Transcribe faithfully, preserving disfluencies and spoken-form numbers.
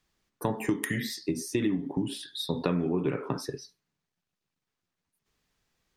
qu'Antiochus et Séleucus sont amoureux de la princesse.